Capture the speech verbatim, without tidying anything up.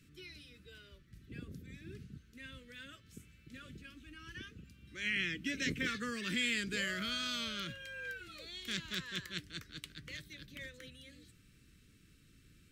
There you go. No food, no ropes, no jumping on them. Man, give that cowgirl a hand there, huh? Yeah. That's them Carolinians.